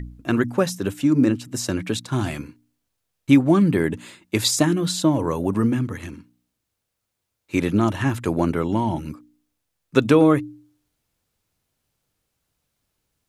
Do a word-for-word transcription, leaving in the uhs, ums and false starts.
and requested a few minutes of the senator's time. He wondered if Sanosoro would remember him. He did not have to wonder long. The door